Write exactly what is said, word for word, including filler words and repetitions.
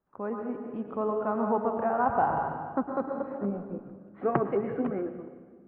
coisa e colocando roupa pra lavar. Sim. Pronto, é isso mesmo.